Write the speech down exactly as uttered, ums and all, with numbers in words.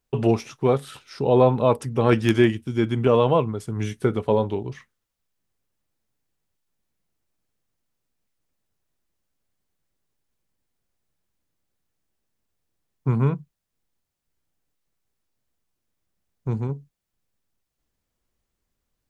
boşluk var. Şu alan artık daha geriye gitti dediğim bir alan var mı? Mesela müzikte de falan da olur. Hı hı. Hı hı.